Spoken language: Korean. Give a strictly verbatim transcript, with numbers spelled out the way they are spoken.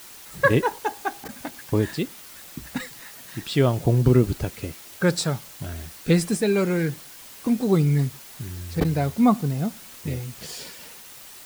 네? 뭐였지? 입시왕 공부를 부탁해. 그렇죠. 네. 베스트셀러를 꿈꾸고 있는 음. 저희는 다 꿈만 꾸네요. 네. 네.